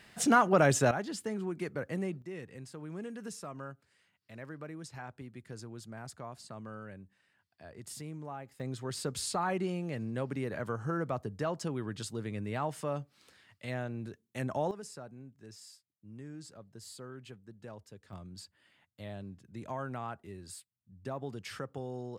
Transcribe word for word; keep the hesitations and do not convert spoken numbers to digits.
That's not what I said. I just things would get better. And they did. And so we went into the summer, and everybody was happy because it was mask-off summer, and uh, it seemed like things were subsiding, and nobody had ever heard about the Delta. We were just living in the Alpha. And and all of a sudden, this news of the surge of the Delta comes, and the R naught is double to triple